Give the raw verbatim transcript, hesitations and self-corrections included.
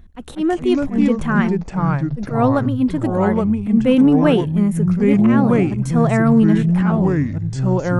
I came I at the appointed time. time. The girl let me into the, the garden and bade me wait in a secluded alley until Arowena should come.